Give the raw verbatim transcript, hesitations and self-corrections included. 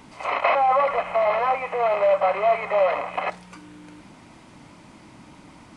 How you doing there, buddy? How you doing?